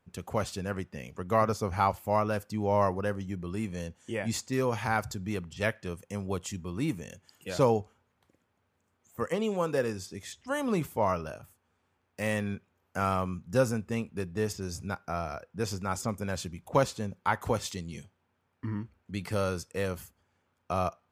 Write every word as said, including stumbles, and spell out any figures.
to question everything, regardless of how far left you are, whatever you believe in. Yeah. You still have to be objective in what you believe in. Yeah. So for anyone that is extremely far left and um, doesn't think that this is not uh, this is not something that should be questioned, I question you. Mm-hmm. Because if uh,